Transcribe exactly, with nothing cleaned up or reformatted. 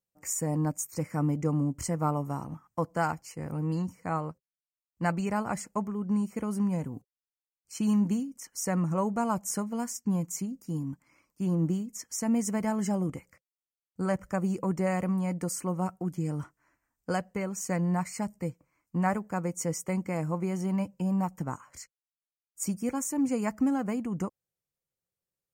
se nad střechami domů převaloval, otáčel, míchal, nabíral až obludných rozměrů. Čím víc jsem hloubala, co vlastně cítím, tím víc se mi zvedal žaludek. Lepkavý odér mě doslova udil. Lepil se na šaty, na rukavice z tenké hověziny i na tvář. Cítila jsem, že jakmile vejdu do